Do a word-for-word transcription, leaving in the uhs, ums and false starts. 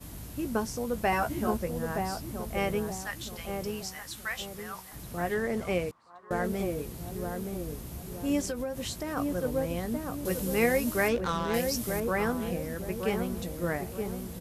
He bustled about helping bustled us, about helping adding us, such dainties as fresh milk, butter, and eggs to our menu. To our menu. He is a rather stout little man with merry gray eyes and brown hair beginning to gray.